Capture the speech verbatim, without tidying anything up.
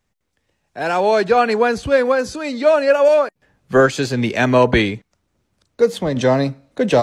And I voy, Johnny. Buen swing, buen swing, Johnny. And I voy. Versus in the M L B. Good swing, Johnny. Good job.